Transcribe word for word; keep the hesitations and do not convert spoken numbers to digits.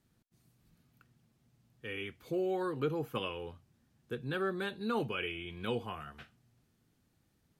A poor little fellow that never meant nobody no harm.